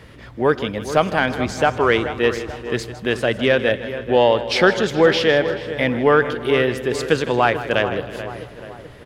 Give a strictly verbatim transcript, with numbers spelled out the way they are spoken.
working. And sometimes we separate this this this idea that, well, church is worship and work is this physical life that I live.